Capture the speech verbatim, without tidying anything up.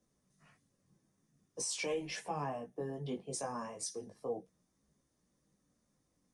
A strange fire burned in his eyes when Thorpe